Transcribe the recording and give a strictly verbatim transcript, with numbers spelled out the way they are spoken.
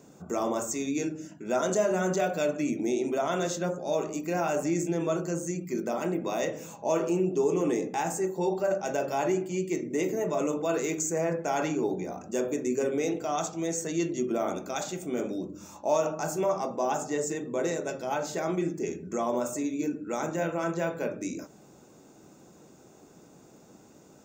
Drama serial Ranjha Ranjha कर दी में इमरान अशरफ और इकरा अजीज ने मरकजी किरदार निभाए और इन दोनों ने ऐसे खोकर अदाकारी की कि देखने वालों पर एक सहर तारी हो गया। जबकि दीगर मेन कास्ट में सैयद जिब्रान, काशिफ महमूद और असमा अब्बास जैसे बड़े अदाकार शामिल थे। ड्रामा सीरियल रांझा रांझा कर दी।